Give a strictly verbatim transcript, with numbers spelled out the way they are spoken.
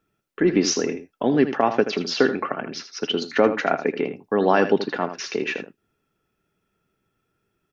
Previously, only profits from certain crimes, such as drug trafficking, were liable to confiscation.